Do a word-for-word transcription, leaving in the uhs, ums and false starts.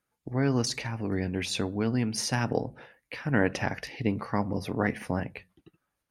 Royalist cavalry under Sir William Savile counter-attacked hitting Cromwell's right flank.